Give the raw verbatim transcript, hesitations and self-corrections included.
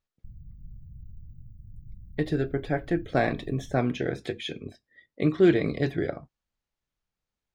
It is a protected plant in some jurisdictions, including Israel.